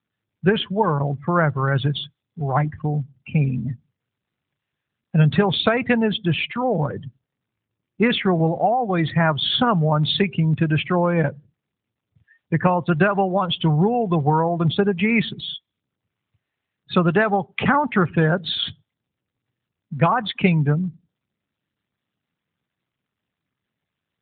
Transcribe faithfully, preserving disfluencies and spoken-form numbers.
this world forever as its rightful king. And until Satan is destroyed, Israel will always have someone seeking to destroy it, because the devil wants to rule the world instead of Jesus. So the devil counterfeits God's kingdom